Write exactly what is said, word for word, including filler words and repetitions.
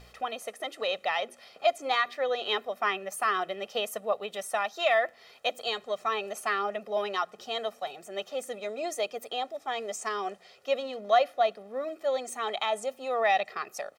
twenty-six inch waveguides, it's naturally amplifying the sound. In the case of what we just saw here, it's amplifying the sound and blowing out the candle flames. In the case of your music, it's amplifying the sound, giving you lifelike, room-filling sound as if you were at a concert.